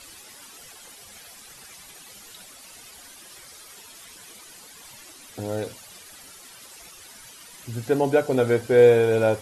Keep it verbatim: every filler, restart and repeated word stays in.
Ouais. C'était tellement bien qu'on avait fait la